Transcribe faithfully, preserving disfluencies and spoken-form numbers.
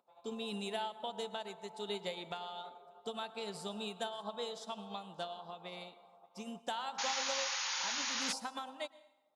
তুমি নিরাপদে বাড়িতে চলে যাইবা, তোমাকে জমি দেওয়া হবে, সম্মান দেওয়া হবে। চিন্তা করলো আমি যদি সামান্য